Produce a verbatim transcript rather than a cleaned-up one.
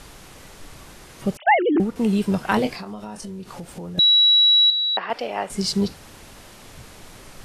Vor zehn Minuten liefen noch alle Kameras und Mikrofone. Da hatte er sich nicht